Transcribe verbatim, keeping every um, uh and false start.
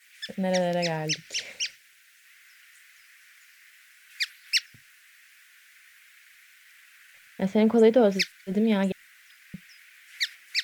Nerelere geldik? Ya senin kolayı da özledim ya.